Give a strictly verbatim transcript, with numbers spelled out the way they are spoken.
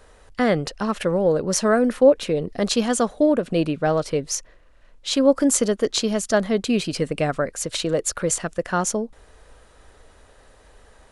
And, after all, it was her own fortune, and she has a horde of needy relatives. She will consider that she has done her duty to the Gavericks if she lets Chris have the castle.